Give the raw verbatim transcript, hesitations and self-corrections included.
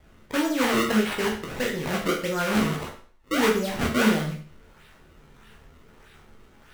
Telling you the truth is certainly a good thing already. Lydia, you know.